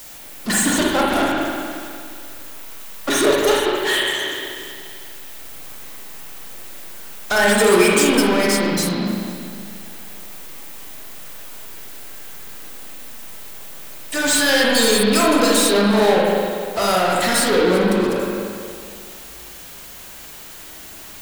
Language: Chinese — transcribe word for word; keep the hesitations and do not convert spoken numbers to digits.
呃，有一定的危险性。就是你用的时候，呃，它是有温度的。